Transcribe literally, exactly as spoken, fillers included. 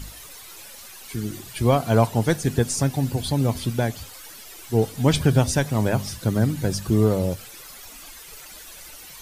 Tu, tu vois, alors qu'en fait, c'est peut-être cinquante pour cent de leur feedback. Bon, moi, je préfère ça que l'inverse, quand même, parce que... Euh,